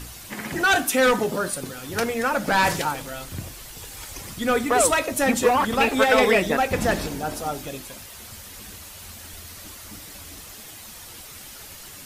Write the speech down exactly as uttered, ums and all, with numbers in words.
You're not a terrible person, bro. You know what I mean? You're not a bad guy, bro. You know, you bro, just like attention. You, you like, yeah, yeah, no yeah. You like attention. That's what I was getting to.